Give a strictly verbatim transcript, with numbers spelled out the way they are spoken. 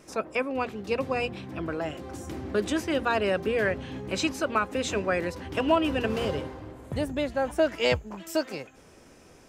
so everyone can get away and relax. But Juicy invited Abira, and she took my fishing waders and won't even admit it. This bitch done took it. Took it.